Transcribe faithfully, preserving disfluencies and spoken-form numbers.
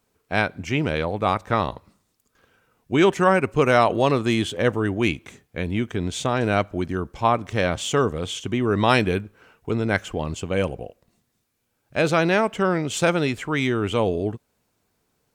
at gmail dot com. We'll try to put out one of these every week, and you can sign up with your podcast service to be reminded when the next one's available. As I now turn seventy-three years old,